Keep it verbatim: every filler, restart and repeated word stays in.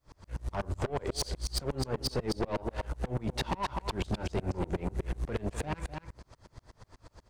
our voice. Someone might say, well, when we talk, there's nothing moving, but in fact,